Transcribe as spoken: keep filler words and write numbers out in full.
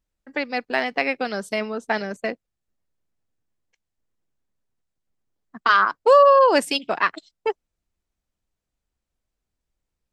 El primer planeta que conocemos, a no ser. Ah, uh, cinco. Ah,